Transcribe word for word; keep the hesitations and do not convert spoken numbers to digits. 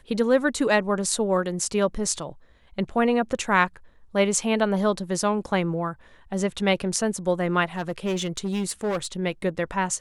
He delivered to Edward a sword and steel pistol, and pointing up the track, laid his hand on the hilt of his own claymore, as if to make him sensible they might have occasion to use force to make good their passage.